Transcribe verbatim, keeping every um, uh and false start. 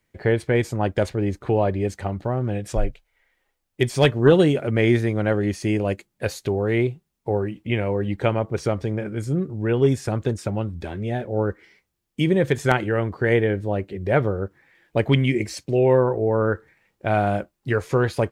creative space, and like that's where these cool ideas come from. And it's like it's like really amazing whenever you see like a story, or you know, or you come up with something that isn't really something someone's done yet, or even if it's not your own creative like endeavor, like when you explore or uh your first like